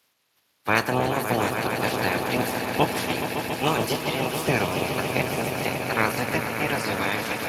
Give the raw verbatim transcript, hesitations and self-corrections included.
Поэтому разумно утверждаю принцип общей, но дифференцированной ответственности развитых и развивающихся